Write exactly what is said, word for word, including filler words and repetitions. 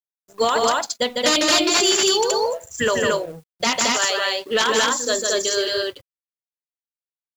got the tendency to flow. That's why glass is considered